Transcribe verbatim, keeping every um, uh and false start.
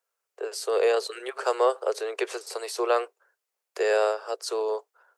Der ist so eher so 'n Newcomer, also den gibt's jetzt noch nicht so lang. Der hat so